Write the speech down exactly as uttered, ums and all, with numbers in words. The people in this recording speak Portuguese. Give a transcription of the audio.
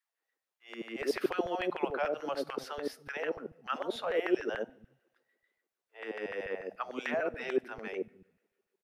E esse foi um homem colocado numa situação extrema, mas não só ele, né? É, a mulher dele também.